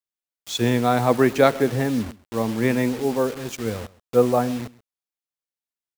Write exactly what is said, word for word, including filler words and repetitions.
Seeing I have rejected him from reigning over Israel, till I